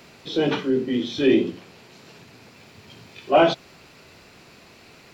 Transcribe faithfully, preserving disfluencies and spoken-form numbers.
century B C. Last